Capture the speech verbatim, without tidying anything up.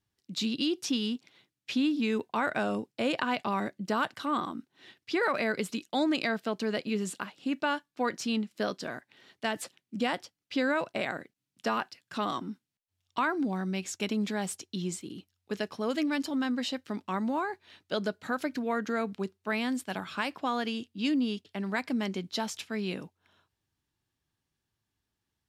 G E T P U R O A I R dot com. PuroAir is the only air filter that uses a HEPA fourteen filter. That's get puro air dot com. Armoire makes getting dressed easy. With a clothing rental membership from Armoire, build the perfect wardrobe with brands that are high quality, unique, and recommended just for you.